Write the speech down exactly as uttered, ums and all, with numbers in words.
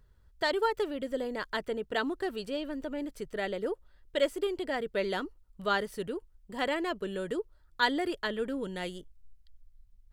తరువాత విడుదలైన అతని ప్రముఖ విజయవంతమైన చిత్రాలలో ప్రెసిడెంట్ గారి పెళ్ళాం, వారసుడు, ఘరానా బుల్లోడు, అల్లరి అల్లుడు ఉన్నాయి.